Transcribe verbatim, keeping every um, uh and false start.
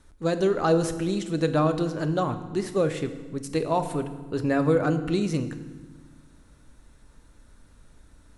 Whether I was pleased with the daughters or not, this worship which they offered was never unpleasing.